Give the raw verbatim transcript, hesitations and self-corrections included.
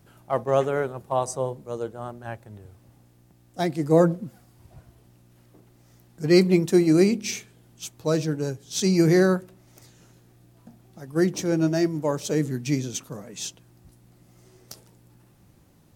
our brother and apostle, Brother Don McIndoe. Thank you, Gordon. Good evening to you each. It's a pleasure to see you here. I greet you in the name of our Savior, Jesus Christ.